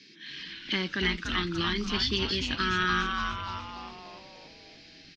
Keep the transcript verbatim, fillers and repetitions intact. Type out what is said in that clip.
uh, connect online, dus hier is uh,